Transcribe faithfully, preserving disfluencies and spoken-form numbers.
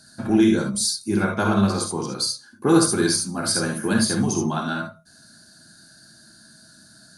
polígams i raptaven les esposes, però després, mercè la influència musulmana,